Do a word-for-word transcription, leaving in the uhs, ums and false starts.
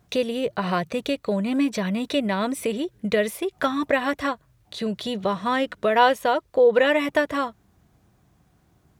के लिए अहाते के कोने में जाने के नाम से ही डर से कांप रहा था, क्योंकि वहाँ एक बड़ा सा कोबरा रहता था।